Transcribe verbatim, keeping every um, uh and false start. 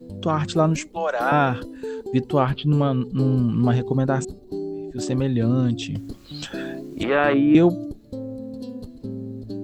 VituArt lá no Explorar, VituArt numa, numa recomendação semelhante. E aí eu